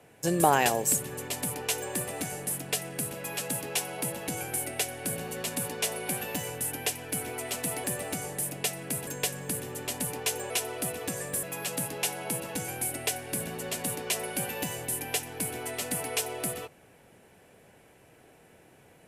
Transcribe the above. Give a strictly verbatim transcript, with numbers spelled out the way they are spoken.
miles.